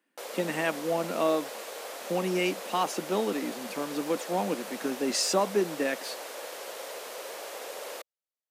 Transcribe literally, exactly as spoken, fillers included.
can have one of twenty-eight possibilities in terms of what's wrong with it, because they sub-index